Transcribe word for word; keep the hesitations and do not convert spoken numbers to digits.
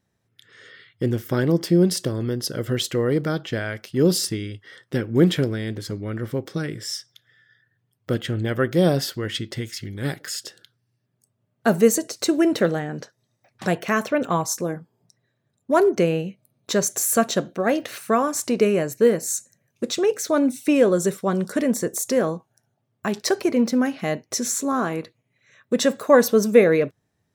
In the final two installments of her story about Jack, you'll see that Winterland is a wonderful place. But you'll never guess where she takes you next. A Visit to Winterland by Catherine Ostler. One day, just such a bright, frosty day as this, which makes one feel as if one couldn't sit still, I took it into my head to slide, which of course was very